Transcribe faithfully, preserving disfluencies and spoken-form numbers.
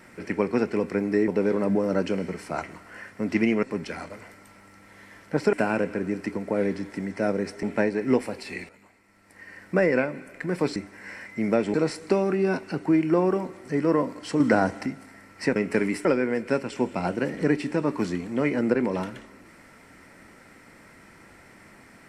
Se qualcosa te lo prendevi, ad avere una buona ragione per farlo, non ti venivano e appoggiavano. Per storie, per dirti con quale legittimità avresti un paese, lo facevano. Ma era come fosse invaso la storia a cui loro e i loro soldati si erano intervistati. L'aveva inventata suo padre e recitava così: noi andremo là.